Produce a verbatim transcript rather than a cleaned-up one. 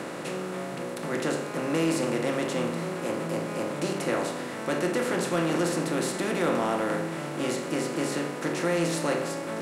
were just amazing at imaging and, and, and details. But the difference when you listen to a studio monitor is, is, is it portrays like